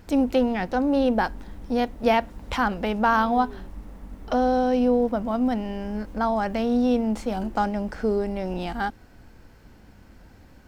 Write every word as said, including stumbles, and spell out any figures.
จริงๆอ่ะก็มีแบบแยบแยบถามไปบ้างว่าเออยูแบบว่าเหมือนเราอะได้ยินเสียงตอนกลางคืนอย่างเงี้ย